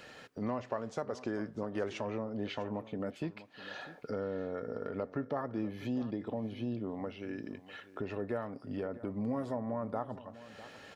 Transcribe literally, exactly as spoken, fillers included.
Non, je parlais de ça parce qu'il y a le changement, les changements climatiques. Euh, la plupart des villes, des grandes villes où moi j'ai, que je regarde, il y a de moins en moins d'arbres.